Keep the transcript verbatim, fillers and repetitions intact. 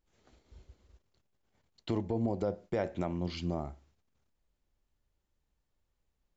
турбомода опять нам нужна